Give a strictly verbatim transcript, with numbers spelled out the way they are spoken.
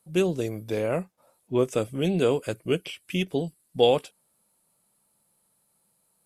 building there with a window at which people bought